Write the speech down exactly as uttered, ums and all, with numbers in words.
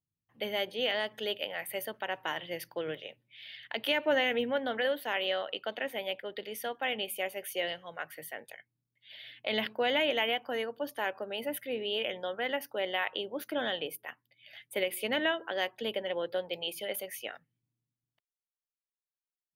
Desde allí haga clic en Acceso para padres de Schoology. Aquí va a poner el mismo nombre de usuario y contraseña que utilizó para iniciar sección en Home Access Center. En la escuela y el área código postal comienza a escribir el nombre de la escuela y búsquelo en la lista. Selecciónelo, haga clic en el botón de inicio de sección.